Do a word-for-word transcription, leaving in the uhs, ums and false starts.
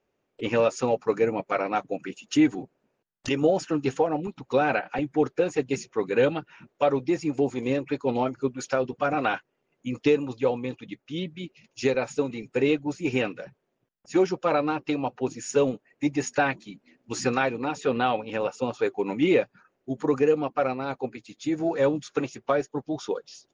em relação ao programa Paraná Competitivo, demonstram de forma muito clara a importância desse programa para o desenvolvimento econômico do Estado do Paraná, em termos de aumento de P I B, geração de empregos e renda. Se hoje o Paraná tem uma posição de destaque no cenário nacional em relação à sua economia, o programa Paraná Competitivo é um dos principais propulsores.